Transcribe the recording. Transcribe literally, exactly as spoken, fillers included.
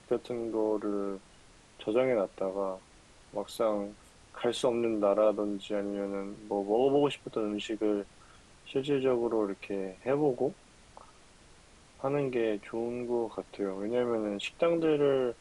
같은 거를 저장해 놨다가 막상 갈 수 없는 나라든지 아니면은 뭐 먹어보고 싶었던 음식을 실질적으로 이렇게 해보고 하는 게 좋은 것 같아요. 왜냐면은 식당들을